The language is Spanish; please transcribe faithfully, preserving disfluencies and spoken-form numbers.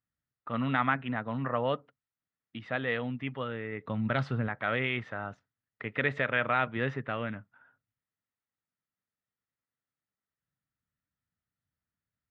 con una máquina, con un robot, y sale un tipo de con brazos en las cabezas, que crece re rápido, ese está bueno.